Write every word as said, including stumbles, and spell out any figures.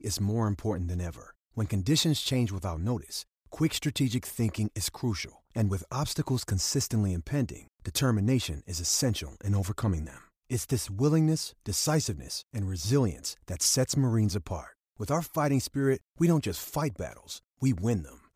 is more important than ever. When conditions change without notice, quick strategic thinking is crucial. And with obstacles consistently impending, determination is essential in overcoming them. It's this willingness, decisiveness, and resilience that sets Marines apart. With our fighting spirit, we don't just fight battles, we win them.